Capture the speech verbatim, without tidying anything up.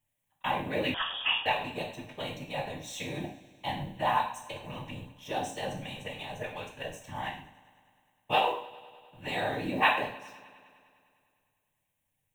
I really hope that we get to play together soon, and that it will be just as amazing as it was this time. Well, there you have it.